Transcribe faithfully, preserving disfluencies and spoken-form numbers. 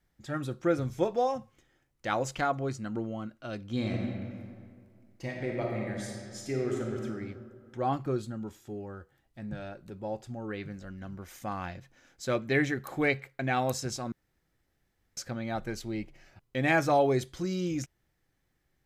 In terms of Prism football, Dallas Cowboys number one again. Tampa Bay Buccaneers, Steelers number three, Broncos number four, and the, the Baltimore Ravens are number five. So there's your quick analysis on what's coming out this week. And as always, please